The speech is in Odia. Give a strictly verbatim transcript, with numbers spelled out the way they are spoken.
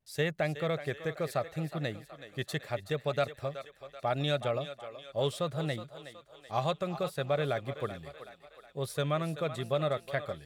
ସେ ତାଙ୍କର କେତେକ ସାଥୀଙ୍କୁ ନେଇ କିଛି ଖାଦ୍ୟପଦାର୍ଥ, ପାନୀୟ ଜଳ, ଔଷଧ ନେଇ ଆହତଙ୍କ ସେବାରେ ଲାଗିପଡ଼ିଲେ, ଓ ସେମାନଙ୍କ ଜୀବନ ରକ୍ଷା କଲେ ।